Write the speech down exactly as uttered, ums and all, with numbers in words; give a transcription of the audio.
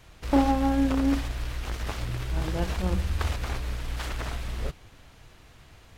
Um, oh, that's one.